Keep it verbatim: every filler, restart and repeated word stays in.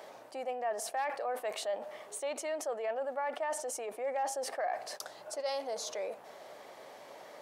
Do you think that is fact or fiction? Stay tuned till the end of the broadcast to see if your guess is correct. Today in history.